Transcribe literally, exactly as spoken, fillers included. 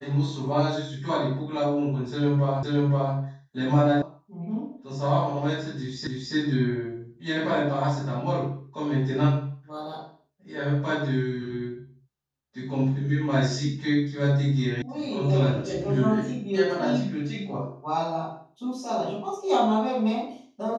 animaux sauvages, surtout à l'époque là où on ne connaissait même pas, on connaissait même pas les maladies. Mhm. Donc ça va vraiment être difficile, difficile de... Il n'y avait pas de paracétamol comme maintenant. Voilà. Il n'y avait pas de, de comprimé magique qui va te guérir Oui, contre les, les, les l'antibiotique. Il n'y a pas antibiotiques. d'antibiotique, quoi. Voilà. Tout ça là. Je pense qu'il y en avait, mais dans